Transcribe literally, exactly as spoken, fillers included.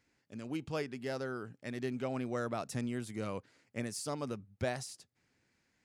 And then we played together, and it didn't go anywhere about ten years ago. And it's some of the best